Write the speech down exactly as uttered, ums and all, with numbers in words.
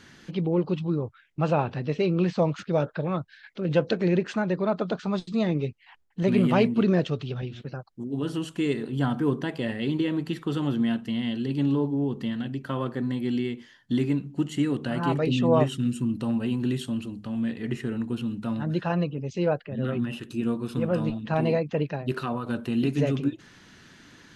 कि बोल कुछ भी हो, मजा आता है. जैसे इंग्लिश सॉन्ग्स की बात करो ना, तो जब तक लिरिक्स ना देखो ना तब तक समझ नहीं आएंगे, लेकिन नहीं वाइब आएंगे। पूरी मैच होती है भाई उसके साथ. वो बस उसके, यहाँ पे होता क्या है, इंडिया में किसको समझ में आते हैं, लेकिन लोग वो होते हैं ना दिखावा करने के लिए। लेकिन कुछ ये होता है कि हाँ एक भाई, तो मैं शो ऑफ. इंग्लिश सॉन्ग सुनता हूँ भाई, इंग्लिश सॉन्ग सुनता हूँ, मैं एड शेरन को सुनता हूँ, हाँ, दिखाने के लिए, सही बात कह है रहे हो ना, भाई. मैं शकीरों को ये सुनता बस हूँ, दिखाने तो का एक तरीका है. दिखावा करते हैं। लेकिन जो भी, एग्जैक्टली exactly.